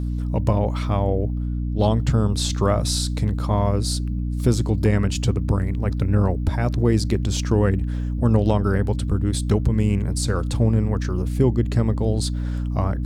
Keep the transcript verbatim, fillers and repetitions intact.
about how long-term stress can cause physical damage to the brain, like the neural pathways get destroyed. We're no longer able to produce dopamine and serotonin, which are the feel-good chemicals. Uh, it